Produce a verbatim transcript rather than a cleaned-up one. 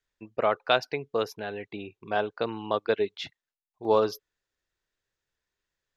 Broadcasting personality Malcolm Muggeridge was